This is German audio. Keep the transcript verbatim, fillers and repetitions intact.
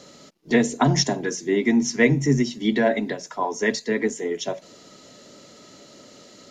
Des Anstandes wegen zwängt sie sich wieder in das Korsett der Gesellschaft.